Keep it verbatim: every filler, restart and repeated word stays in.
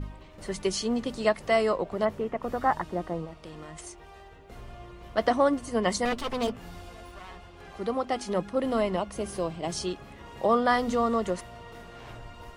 そして心理的虐待を行っていたことが明らかになっています。また本日のナショナルキャビネットは、子どもたちのポルノへのアクセスを減らし、オンライン上の女性